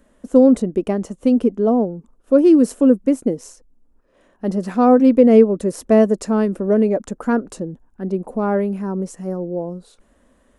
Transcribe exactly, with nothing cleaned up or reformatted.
Thornton began to think it long, for he was full of business, and had hardly been able to spare the time for running up to Crampton and inquiring how Miss Hale was.